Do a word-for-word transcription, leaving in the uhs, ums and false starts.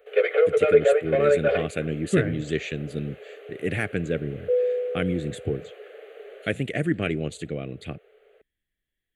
particular sport is. And Haas, I know you said right. musicians, and it happens everywhere. I'm using sports. I think everybody wants to go out on top.